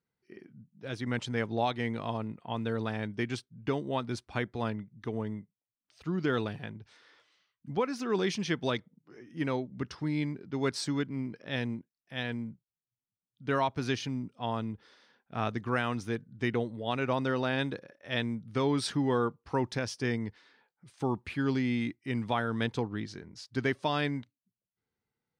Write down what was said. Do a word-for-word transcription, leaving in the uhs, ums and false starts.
as you mentioned, they have logging on, on their land. They just don't want this pipeline going through their land. What is the relationship like, you know, between the Wet'suwet'en and and their opposition on uh, the grounds that they don't want it on their land, and those who are protesting for purely environmental reasons? Do they find